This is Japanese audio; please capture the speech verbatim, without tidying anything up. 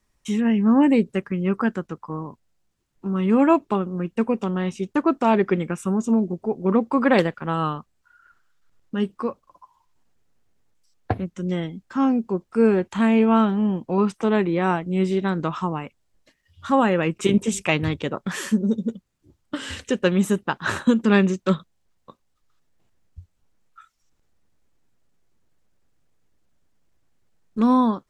実は今まで行った国良かったとこ、まあ、ヨーロッパも行ったことないし、行ったことある国がそもそもごこ、ご、ろっこぐらいだから、まあ、いっこ、えっとね、韓国、台湾、オーストラリア、ニュージーランド、ハワイ。ハワイはいちにちしかいないけど。ちょっとミスった。トランジット。の、